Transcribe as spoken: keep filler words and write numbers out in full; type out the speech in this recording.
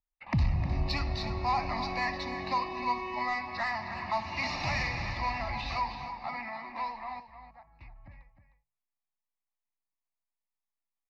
Chip too hard, I'm stacked too close, you know, I'm around town. I'm feeling way, doing all these shows. I've been on the road, on